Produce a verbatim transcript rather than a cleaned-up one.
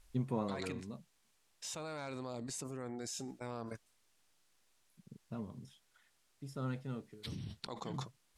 Kim puan alıyor Belki bundan? sana verdim abi. Bir sıfır öndesin. Devam et. Tamamdır. Bir sonrakini okuyorum. Oku oku.